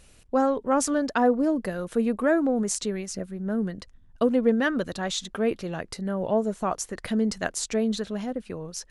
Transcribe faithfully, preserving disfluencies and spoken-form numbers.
Well, Rosalind, I will go, for you grow more mysterious every moment. Only remember that I should greatly like to know all the thoughts that come into that strange little head of yours.